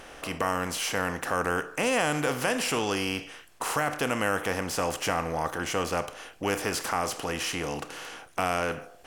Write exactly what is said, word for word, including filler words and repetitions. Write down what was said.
Bucky Barnes, Sharon Carter, and eventually Captain America himself, John Walker, shows up with his cosplay shield. Uh,